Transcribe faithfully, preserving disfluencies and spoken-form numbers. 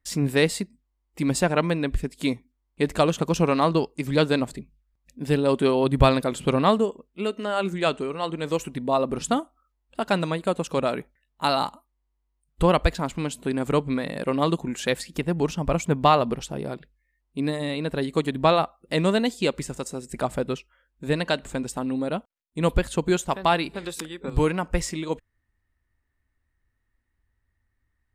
συνδέσει τη μεσαία γραμμή με την επιθετική. Γιατί καλώς ή κακώς ο Ρονάλντο η δουλειά του δεν είναι αυτή. Δεν λέω ότι ο Ντιμπάλα είναι καλύτερος από τον Ρονάλντο, λέω ότι είναι άλλη δουλειά του. Ο Ρονάλντο είναι δώσει του την μπάλα μπροστά, θα κάνει τα μαγικά του σκοράρει. Αλλά τώρα παίξαν, ας πούμε, στην Ευρώπη με Ρονάλντο Κουλουσεύσκι και δεν μπορούσαν να περάσουν μπάλα μπροστά οι άλλοι. Είναι, είναι τραγικό και ο Ντιμπάλα, ενώ δεν έχει απίστευτα στατιστικά φέτος, δεν είναι κάτι που φαίνεται στα νούμερα. Είναι ο παίκτης ο οποίος θα πάρει. Μπορεί να πέσει λίγο